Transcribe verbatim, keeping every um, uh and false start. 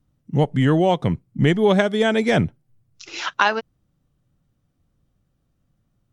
Well, you're welcome. Maybe we'll have you on again. I would.